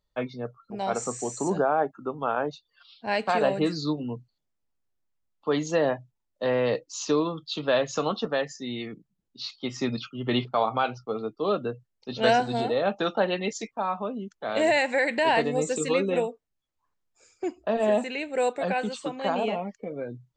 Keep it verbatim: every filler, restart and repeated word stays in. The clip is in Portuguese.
né? Porque o cara foi pra outro Nossa. lugar e tudo mais. Ai, que Cara, ódio. resumo. Pois é, é, se eu tivesse, se eu não tivesse esquecido, tipo, de verificar o armário, essa coisa toda, se eu tivesse ido Aham. direto, eu estaria nesse carro aí, cara. É Eu verdade, estaria você nesse se rolê. livrou. Você É, se livrou por aí causa fiquei da sua tipo, mania. caraca, velho.